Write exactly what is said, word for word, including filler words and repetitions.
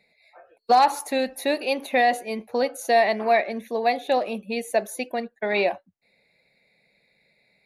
The last two took interest in Pulitzer and were influential in his subsequent career.